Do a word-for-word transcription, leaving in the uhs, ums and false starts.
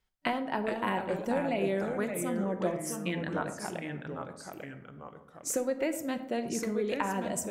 And I will and add I will a third add layer, third with layer some more dots in another color. In another color. So with this method, you so can really add as